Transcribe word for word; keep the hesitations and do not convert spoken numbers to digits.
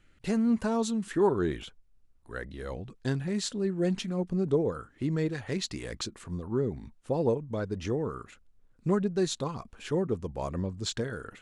Ten thousand furies!" Greg yelled, and hastily wrenching open the door, he made a hasty exit from the room, followed by the jurors. Nor did they stop, short of the bottom of the stairs.